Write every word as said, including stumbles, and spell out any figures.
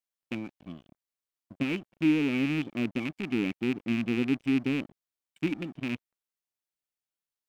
Okay, C A As are doctor-directed and delivered to your door. Treatment tests